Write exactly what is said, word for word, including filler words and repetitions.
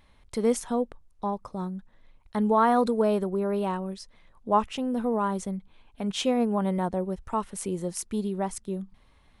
To this hope all clung, and whiled away the weary hours, watching the horizon and cheering one another with prophecies of speedy rescue.